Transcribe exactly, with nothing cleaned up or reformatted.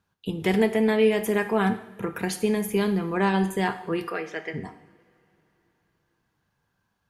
Interneten nabigatzerakoan, prokrastinazioan denbora galtzea ohikoa izaten da.